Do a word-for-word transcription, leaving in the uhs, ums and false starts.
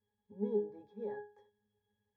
myndighet